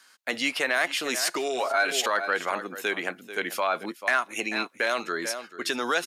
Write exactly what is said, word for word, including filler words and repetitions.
And you can actually you can score actually at a strike rate of one thirty, one thirty-five without hitting boundaries, boundaries, which in the rest